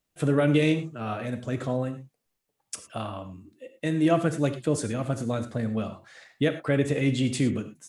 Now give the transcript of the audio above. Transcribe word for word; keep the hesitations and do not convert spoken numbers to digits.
for the run game uh, and the play calling. Um, and the offensive, like Phil said, the offensive line is playing well. Yep, credit to A G too, but